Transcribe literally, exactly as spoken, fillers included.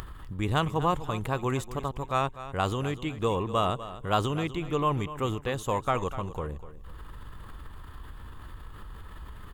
বিধানসভাত সংখ্যাগৰিষ্ঠতা থকা ৰাজনৈতিক দল বা ৰাজনৈতিক দলৰ মিত্ৰজোঁটে চৰকাৰ গঠন কৰে।